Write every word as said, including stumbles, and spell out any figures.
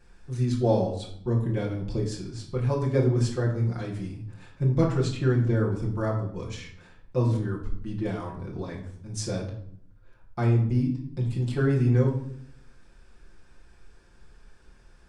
of these walls, broken down in places, but held together with straggling ivy, and buttressed here and there with a bramble bush, Elzevir put me down at length, and said, I am beat, and can carry thee no